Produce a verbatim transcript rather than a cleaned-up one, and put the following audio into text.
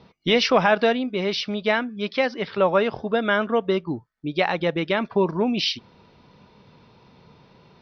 یه شوهر داریم بهش میگم یکی از اخلاقای خوب من رو بگو. میگه اگه بگم پر رو میشی.